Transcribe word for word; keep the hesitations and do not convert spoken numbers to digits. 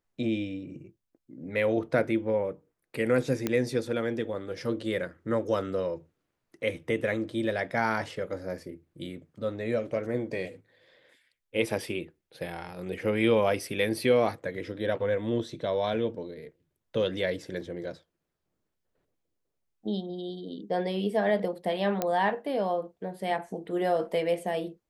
Y me gusta, tipo, que no haya silencio solamente cuando yo quiera, no cuando esté tranquila la calle o cosas así. Y donde vivo actualmente es así. O sea, donde yo vivo hay silencio hasta que yo quiera poner música o algo, porque todo el día hay silencio en mi casa. ¿Y donde vivís ahora te gustaría mudarte o no sé, a futuro te ves ahí?